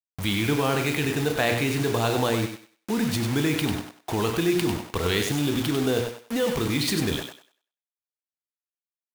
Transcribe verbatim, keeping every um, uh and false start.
വീട് വാടകയ്ക്ക് എടുക്കുന്ന പാക്കേജിന്റെ ഭാഗമായി ഒരു ജിമ്മിലേക്കും കുളത്തിലേക്കും പ്രവേശനം ലഭിക്കുമെന്ന് ഞാൻ പ്രതീക്ഷിച്ചിരുന്നില്ല.